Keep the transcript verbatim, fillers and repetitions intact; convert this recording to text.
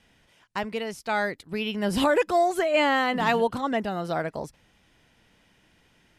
I'm going to start reading those articles and I will comment on those articles.